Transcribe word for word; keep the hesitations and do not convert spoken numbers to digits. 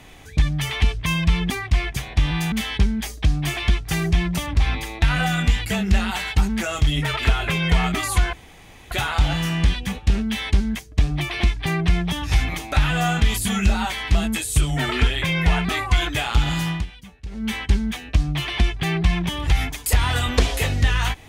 Alami ka na at kami lalo pa misuka. Para misula matasulik wadik ina. Alami ka na